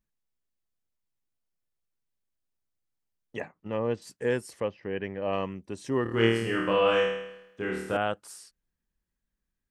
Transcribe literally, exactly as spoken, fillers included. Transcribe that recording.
Yeah, no, it's it's frustrating. Um, the sewer grates nearby, there's that.